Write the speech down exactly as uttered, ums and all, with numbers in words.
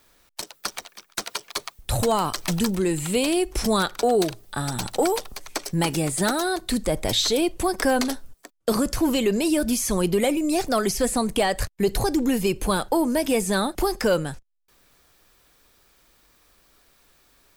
trois w point o un o magasin tout attaché point com. Retrouvez le meilleur du son et de la lumière dans le soixante-quatre, le w w w point o magasin point com.